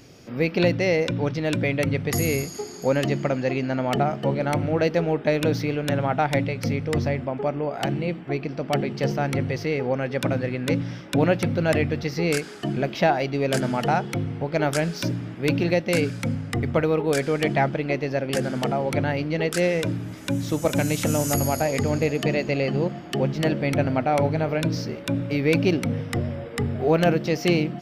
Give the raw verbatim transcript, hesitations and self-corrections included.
Vehicle అయితే original paint అని చెప్పేసి ఓనర్ చెప్పడం జరిగిందన్నమాట. ఓకేనా, మూడైతే మూడు టైర్లు సీల్ ఉన్నాయన్నమాట. హైటెక్ సీటు, సైడ్ బంపర్లు అన్నీ వెహికల్తో పాటు ఇచ్చేస్తా అని చెప్పేసి ఓనర్ చెప్పడం జరిగింది. ఓనర్ చెప్తున్న రేట్ వచ్చేసి లక్ష ఐదు వేలు అన్నమాట. ఓకేనా ఫ్రెండ్స్, వెహికల్కి అయితే ఇప్పటి వరకు ఎటువంటి ట్యాంపరింగ్ అయితే జరగలేదన్నమాట. ఓకేనా, ఇంజిన్ అయితే సూపర్ కండిషన్లో ఉందన్నమాట. ఎటువంటి రిపేర్ అయితే లేదు, ఒరిజినల్ పెయింట్ అనమాట. ఓకేనా ఫ్రెండ్స్, ఈ వెహికల్ ఓనర్ వచ్చేసి